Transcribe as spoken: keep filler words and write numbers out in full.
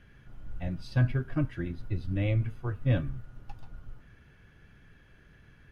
And Center Countries is named for him.